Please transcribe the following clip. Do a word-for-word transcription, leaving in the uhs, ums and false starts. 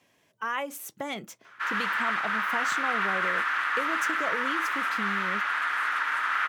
I spent to become a professional writer, it would take at least fifteen years.